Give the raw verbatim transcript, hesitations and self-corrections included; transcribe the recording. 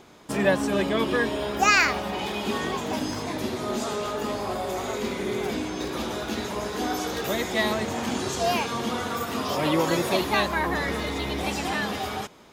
See that silly gopher? Yeah. Wave, Callie. Here. Oh, you want me to take that?